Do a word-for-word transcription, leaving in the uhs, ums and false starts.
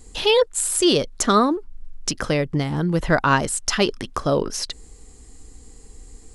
"Can't see it, Tom," declared Nan with her eyes tightly closed.